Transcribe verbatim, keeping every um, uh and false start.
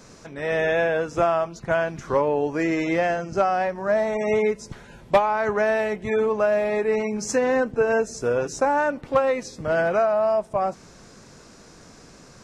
Mechanisms control the enzyme rates by regulating synthesis and placement of phosphate.